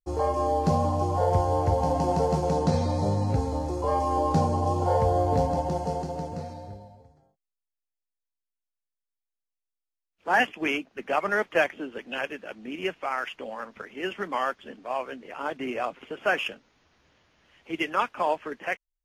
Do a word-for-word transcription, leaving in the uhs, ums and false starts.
Last week, the governor of Texas ignited a media firestorm for his remarks involving the idea of secession. He did not call for Texas